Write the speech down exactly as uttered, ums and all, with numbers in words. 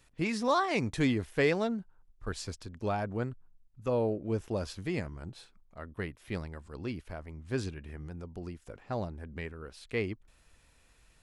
He's lying to you, Phelan, persisted Gladwin, though with less vehemence, a great feeling of relief having visited him in the belief that Helen had made her escape.